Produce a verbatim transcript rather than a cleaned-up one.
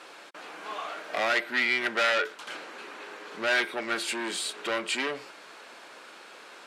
I like reading about medical mysteries, don't you?